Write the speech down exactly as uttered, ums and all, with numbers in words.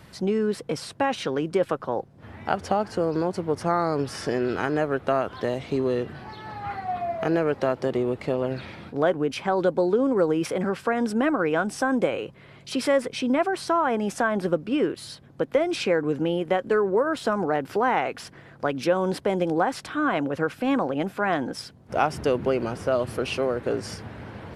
News especially difficult. I've talked to him multiple times, and I never thought that he would, I never thought that he would kill her. Ledwidge held a balloon release in her friend's memory on Sunday. She says she never saw any signs of abuse, but then shared with me that there were some red flags, like Joan spending less time with her family and friends. I still blame myself for sure, because